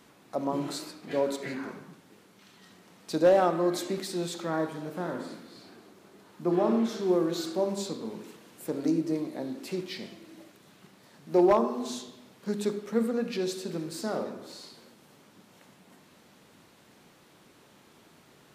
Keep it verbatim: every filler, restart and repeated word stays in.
amongst God's people. Today our Lord speaks to the scribes and the Pharisees, the ones who are responsible for leading and teaching, the ones who took privileges to themselves